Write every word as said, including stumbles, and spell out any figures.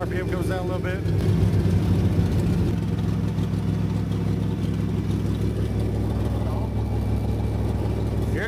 R P M goes down a little bit.